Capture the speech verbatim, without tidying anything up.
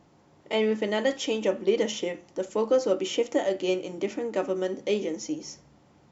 And with another change of leadership the focus will be shifted again in different government agencies